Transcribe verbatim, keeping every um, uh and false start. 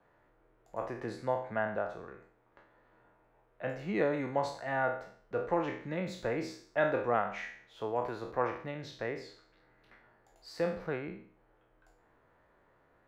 but it is not mandatory. And here you must add the project namespace and the branch. So what is the project namespace? Simply